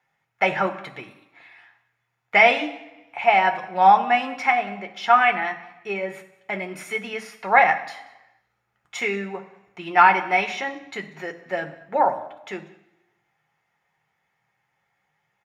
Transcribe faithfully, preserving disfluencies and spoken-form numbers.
They hope to be. They have long maintained that China is an insidious threat to the United Nations, to the, the world, to